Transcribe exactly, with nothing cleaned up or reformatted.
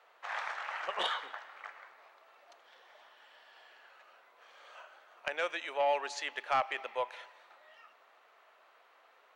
I know that you've all received a copy of the book.